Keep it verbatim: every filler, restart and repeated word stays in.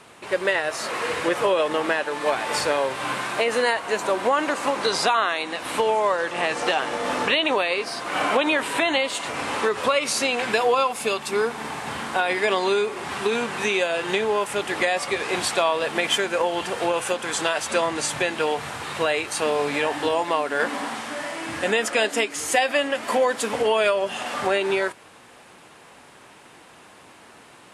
a mess with oil no matter what. So isn't that just a wonderful design that Ford has done? But anyways, when you're finished replacing the oil filter, uh, you're going to lube, lube the uh, new oil filter gasket, install it, make sure the old oil filter is not still on the spindle plate so you don't blow a motor. And then it's going to take seven quarts of oil when you're